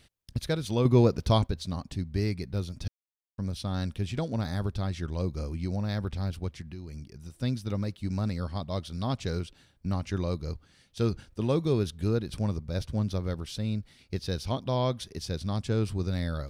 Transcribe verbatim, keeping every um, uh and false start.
It's got its logo at the top. It's not too big. It doesn't take from the sign because you don't want to advertise your logo. You want to advertise what you're doing. The things that'll make you money are hot dogs and nachos, not your logo. So the logo is good. It's one of the best ones I've ever seen. It says hot dogs. It says nachos with an arrow.